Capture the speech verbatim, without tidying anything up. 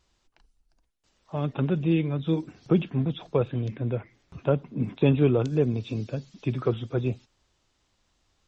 아, 단다디 아주 거기 공부 속봤으니 단다. 다 전주라 렘네 진다. 디두값을 파지.